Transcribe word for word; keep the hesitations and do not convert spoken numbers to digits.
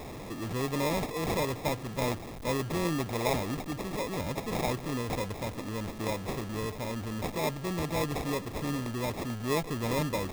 It was organised, also the fact that they, they were doing the delays, which is, you know, it's just hoping, also the fact that we wanted to be able to see the airplanes in the sky, but then they gave us the opportunity to actually walk around those